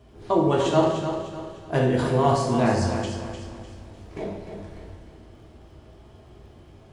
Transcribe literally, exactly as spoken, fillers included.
أول شرط الإخلاص لله عز وجل.